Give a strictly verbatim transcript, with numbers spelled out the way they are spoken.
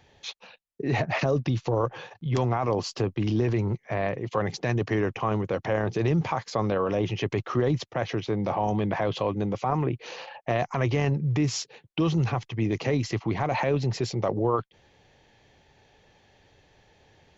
healthy for young adults to be living uh, for an extended period of time with their parents. It impacts on their relationship. It creates pressures in the home, in the household, and in the family. Uh, and again, this doesn't have to be the case. If we had a housing system that worked